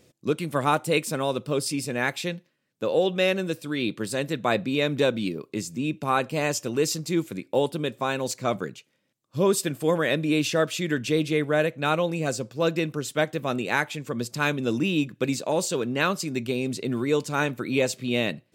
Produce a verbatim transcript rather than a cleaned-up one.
Looking for hot takes on all the postseason action? The Old Man and the Three, presented by B M W, is the podcast to listen to for the ultimate finals coverage. Host and former N B A sharpshooter J J Redick not only has a plugged-in perspective on the action from his time in the league, but he's also announcing the games in real time for E S P N.